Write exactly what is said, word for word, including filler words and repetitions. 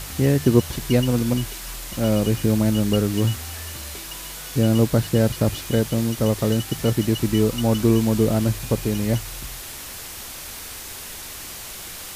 Ya cukup sekian teman-teman uh, review mainan baru gue. Jangan lupa share, subscribe teman-teman kalau kalian suka video-video modul-modul aneh seperti ini ya.